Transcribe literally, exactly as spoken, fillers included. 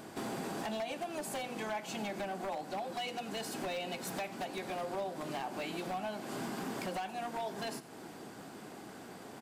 And lay them the same direction you're going to roll. Don't lay them this way and expect that you're going to roll them that way. You want to, because I'm going to roll this